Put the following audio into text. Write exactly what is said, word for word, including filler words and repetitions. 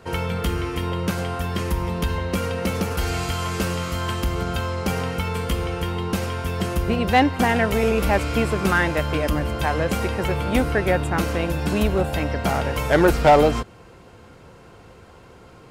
The event planner really has peace of mind at the Emirates Palace, because if you forget something, we will think about it. Emirates Palace.